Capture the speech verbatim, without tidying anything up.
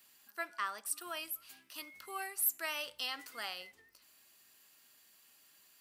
From Alex Toys, can pour, spray, and play.